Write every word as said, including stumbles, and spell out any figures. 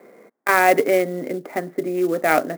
add in intensity without